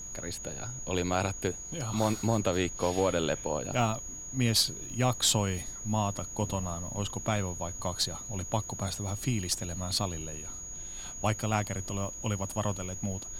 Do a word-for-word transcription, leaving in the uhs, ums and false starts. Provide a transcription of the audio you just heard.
ja oli määrätty mon, monta viikkoa vuoden lepoa. Ja... ja mies jaksoi maata kotonaan, olisiko päivän vai kaksi, ja oli pakko päästä vähän fiilistelemään salille, ja vaikka lääkärit olivat varoitelleet muuta.